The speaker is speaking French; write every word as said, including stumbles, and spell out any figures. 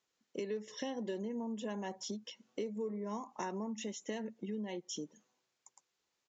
est le frère de Nemanja Matic, évoluant à Manchester United.